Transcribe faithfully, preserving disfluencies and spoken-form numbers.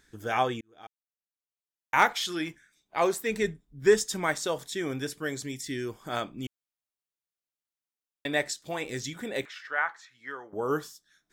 value. Actually, I was thinking this to myself too, and this brings me to um, my next point is you can extract your worth